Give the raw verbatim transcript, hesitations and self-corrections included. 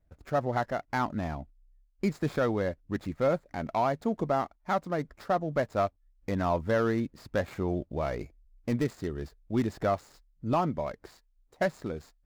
Travel Hacker out now. It's the show where Richie Firth and I talk about how to make travel better in our very special way. In this series, we discuss Lime bikes, Teslas,